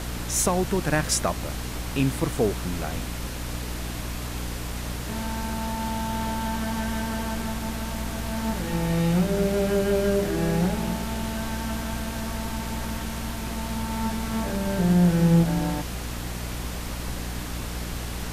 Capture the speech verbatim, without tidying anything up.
sal tot regstappe en vervolging lei.